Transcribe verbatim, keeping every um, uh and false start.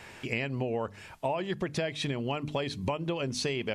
and more. All your protection in one place. Bundle and save at